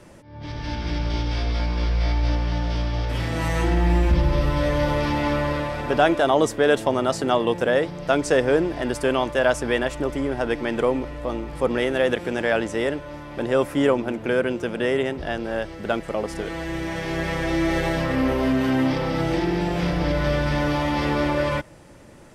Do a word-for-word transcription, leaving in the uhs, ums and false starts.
Bedankt aan alle spelers van de Nationale Loterij. Dankzij hun en de steun van het R A C B National Team heb ik mijn droom van Formule één rijder kunnen realiseren. Ik ben heel fier om hun kleuren te verdedigen en uh, bedankt voor alle steun.